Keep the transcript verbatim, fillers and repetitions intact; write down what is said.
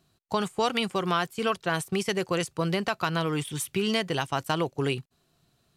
conform informațiilor transmise de corespondenta canalului Suspilne de la fața locului.